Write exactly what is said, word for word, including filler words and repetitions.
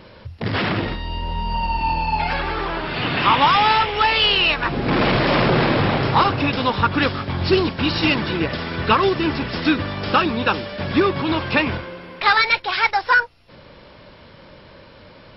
パワーウェーブ。アーケードの迫力、ついに ピーシー エンジンへ。画廊伝説ツーだいにだん、優子の剣。買わなきゃハドソン。